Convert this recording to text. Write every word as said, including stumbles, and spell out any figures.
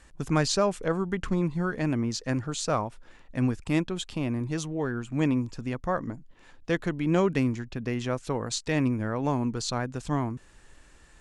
with myself ever between her enemies and herself, and with Kantos Kan and his warriors winning to the apartment, there could be no danger to Dejah Thoris standing there alone beside the throne.